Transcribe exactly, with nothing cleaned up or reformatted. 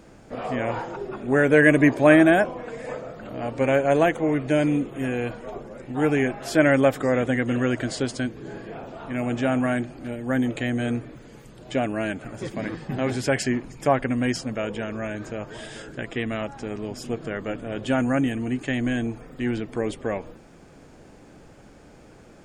you know, where they're going to be playing at. Uh, but I, I like what we've done uh, really at center and left guard. I think I've been really consistent. You know, when John Ryan, uh, Runyon came in, John Ryan, that's funny. I was just actually talking to Mason about John Ryan, so that came out a little slip there. But uh, John Runyon, when he came in, he was a pro's pro.